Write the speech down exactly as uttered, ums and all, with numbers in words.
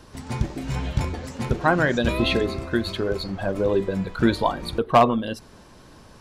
The primary beneficiaries of cruise tourism have really been the cruise lines. The problem is